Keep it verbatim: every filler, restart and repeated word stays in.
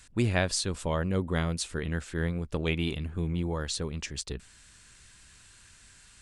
We have so far no grounds for interfering with the lady in whom you are so interested.